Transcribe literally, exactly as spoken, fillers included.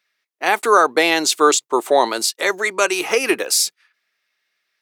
After our band's first performance, everybody hated us.